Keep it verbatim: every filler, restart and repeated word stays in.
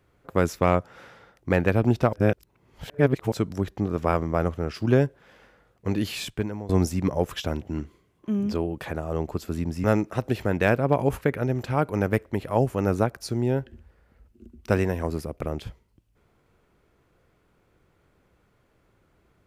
weil es war, mein Dad hat mich da, wo ich da war, war noch in der Schule und ich bin immer so um sieben aufgestanden. Mhm. So, keine Ahnung, kurz vor sieben, sieben. Dann hat mich mein Dad aber aufgeweckt an dem Tag und er weckt mich auf und er sagt zu mir, das Lena-Haus ist abbrannt.